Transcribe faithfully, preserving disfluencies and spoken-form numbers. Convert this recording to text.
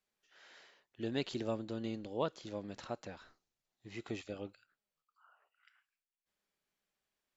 Le mec, il va me donner une droite, il va me mettre à terre. Vu que je vais... reg-